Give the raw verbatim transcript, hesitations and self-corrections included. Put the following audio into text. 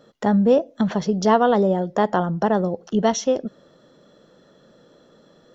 També emfasitzava la lleialtat a l'emperador i va ser